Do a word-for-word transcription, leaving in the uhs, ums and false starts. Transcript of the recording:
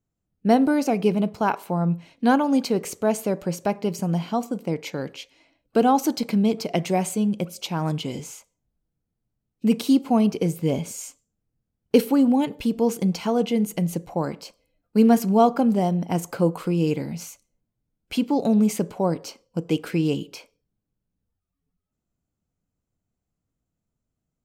Members are given a platform not only to express their perspectives on the health of their church, but also to commit to addressing its challenges. The key point is this: if we want people's intelligence and support, we must welcome them as co-creators. People only support what they create.